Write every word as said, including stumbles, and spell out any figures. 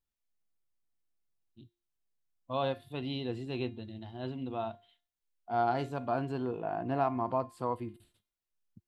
اه يا فيفا دي لذيذة جدا، يعني احنا لازم نبقى، آه، عايز ابقى انزل، آه، نلعب مع بعض سوا فيفا.